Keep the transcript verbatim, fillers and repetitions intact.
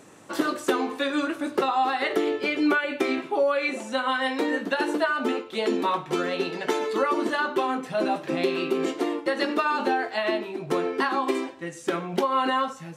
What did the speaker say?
Took some food for thought, it might be poison. The stomach in my brain throws up onto the page. Does it bother anyone else that someone else has